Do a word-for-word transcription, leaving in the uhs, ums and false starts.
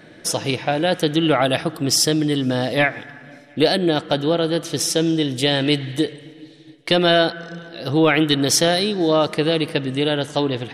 صحيحة لا تدل على حكم السمن المائع، لأنها قد وردت في السمن الجامد كما هو عند النسائي، وكذلك بدلالة قوله في